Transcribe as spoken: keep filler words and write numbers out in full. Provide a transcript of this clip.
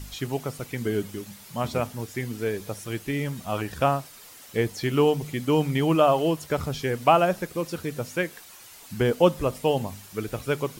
שיווק עסקים ביוטיוב. מה שאנחנו עושים זה תסריטים, עריכה, צילום, קידום, ניהול הערוץ, ככה שבעל העסק לא צריך להתעסק בעוד פלטפורמה ולתחזק עוד